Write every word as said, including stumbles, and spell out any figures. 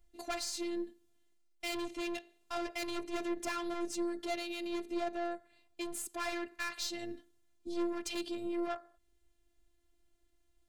question anything of any of the other downloads you were getting, any of the other inspired action you were taking, you were